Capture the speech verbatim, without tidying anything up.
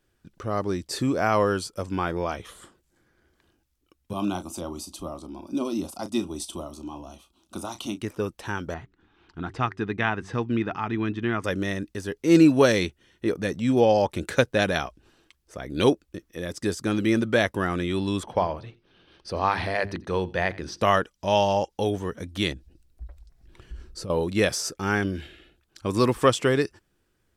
probably two hours of my life. Well, I'm not going to say I wasted two hours of my life. No, yes, I did waste two hours of my life because I can't get the time back. And I talked to the guy that's helping me, the audio engineer. I was like, man, is there any way you know, that you all can cut that out? It's like, nope, that's just going to be in the background and you'll lose quality. So I had to go back and start all over again. So, yes, I'm. I was a little frustrated.